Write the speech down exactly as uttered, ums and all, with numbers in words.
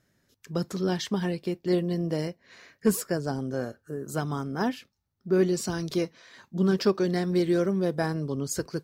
batılılaşma hareketlerinin de hız kazandığı zamanlar. Böyle sanki buna çok önem veriyorum ve ben bunu sıklıkla